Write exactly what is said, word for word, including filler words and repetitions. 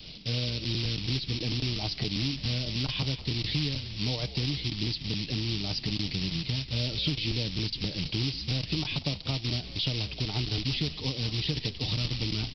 بالنسبه للامنيين والعسكريين. اللحظات التاريخيه موعد تاريخي بالنسبه للامنيين والعسكريين كذلك سجل بالنسبه لتونس. في محطات قادمه ان شاء الله تكون عندها مشاركه اخرى ربما